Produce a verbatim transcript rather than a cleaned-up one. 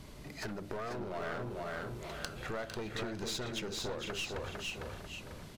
and the brown wire directly to the sensor ports.